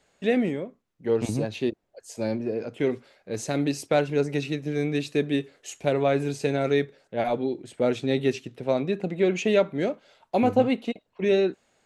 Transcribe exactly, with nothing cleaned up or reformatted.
Bilemiyor. Hı Görsel hı. yani şey açısından yani bir- atıyorum e, sen bir sipariş biraz geç getirdiğinde işte bir supervisor seni arayıp ya bu sipariş niye geç gitti falan diye tabii ki öyle bir şey yapmıyor. Hı Ama hı. tabii ki kurye